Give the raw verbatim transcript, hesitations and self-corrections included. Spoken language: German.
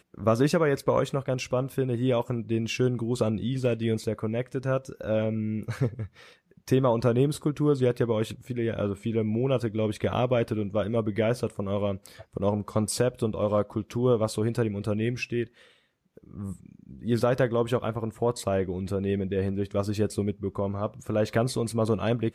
Was ich aber jetzt bei euch noch ganz spannend finde, hier auch den schönen Gruß an Isa, die uns ja connected hat, ähm, Thema Unternehmenskultur. Sie hat ja bei euch viele, also viele Monate, glaube ich, gearbeitet und war immer begeistert von eurer, von eurem Konzept und eurer Kultur, was so hinter dem Unternehmen steht. Ihr seid da, glaube ich, auch einfach ein Vorzeigeunternehmen in der Hinsicht, was ich jetzt so mitbekommen habe. Vielleicht kannst du uns mal so einen Einblick